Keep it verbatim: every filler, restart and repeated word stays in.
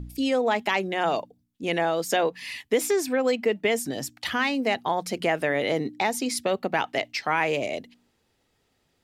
feel like I know, you know? So this is really good business, tying that all together. And as he spoke about that triad,